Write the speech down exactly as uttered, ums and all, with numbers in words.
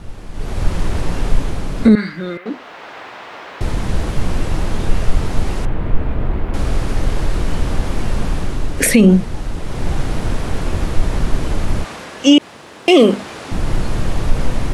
Uhum. Sim. E sim.